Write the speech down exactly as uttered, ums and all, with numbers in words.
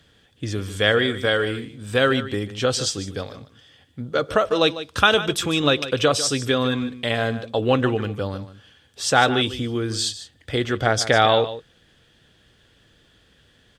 He's a very, very, very big Justice League villain. Like, kind of between, like, a Justice League villain and a Wonder Woman villain. Sadly, he was Pedro Pascal.